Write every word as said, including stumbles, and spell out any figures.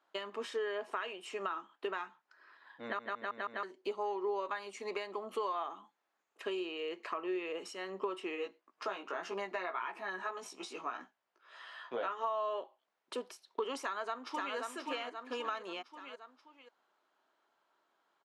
不是法语区嘛，对吧？然后然后然后然后以后如果万一去那边工作，可以考虑先过去转一转，顺便带着娃看看他们喜不喜欢。然后就我就想着咱们出去四天可以吗？你出去咱们出去。